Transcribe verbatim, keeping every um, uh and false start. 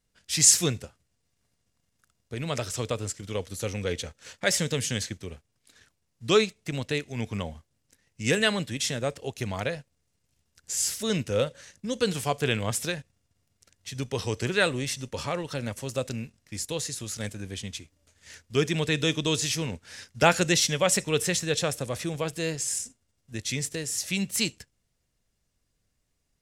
și sfântă. Păi numai dacă s-a uitat în Scriptură a putut să ajungă aici. Hai să ne uităm și noi în Scriptură. doi Timotei unu cu nouă. El ne-a mântuit și ne-a dat o chemare sfântă, nu pentru faptele noastre, ci după hotărârea Lui și după harul care ne-a fost dat în Hristos Iisus înainte de veșnicii. doi Timotei doi cu douăzeci și unu. Dacă deci cineva se curățește de aceasta, va fi un vas de, de cinste sfințit.